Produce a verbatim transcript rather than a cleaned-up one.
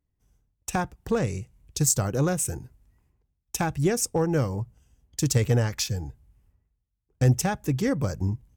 Tap Play to start a lesson. Tap Yes or No to take an action. And tap the gear button